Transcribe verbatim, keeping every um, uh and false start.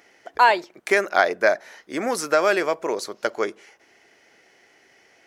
Ай. Кен Ай, да. Ему задавали вопрос вот такой.